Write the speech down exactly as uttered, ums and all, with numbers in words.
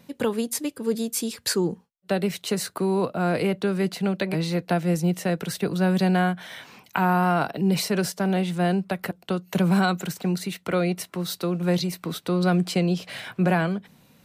pro výcvik vodících psů. Tady v Česku je to většinou tak, že ta věznice je prostě uzavřená a než se dostaneš ven, tak to trvá, prostě musíš projít spoustou dveří, spoustou zamčených bran.